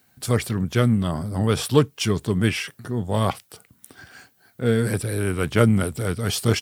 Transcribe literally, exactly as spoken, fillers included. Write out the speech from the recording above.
tvärtom Jenna, hon var slutjot och mysk och vat. Det är det Jenna, det är störst